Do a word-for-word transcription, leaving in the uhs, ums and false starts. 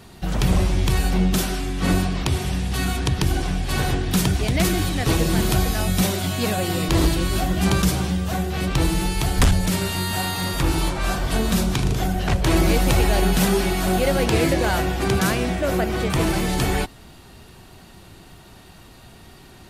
ఇరవై ఏడు ఏసీపీ గారు ఇరవై ఏళ్లుగా నా ఇంట్లో పనిచేసే మనిషి